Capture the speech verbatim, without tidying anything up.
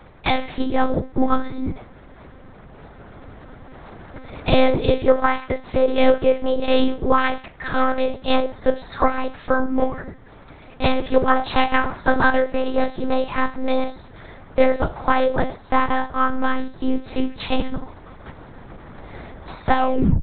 S E O one. And if you like this video, give me a like, comment, and subscribe for more. And if you want to check out some other videos you may have missed, there's a playlist set up on my YouTube channel. So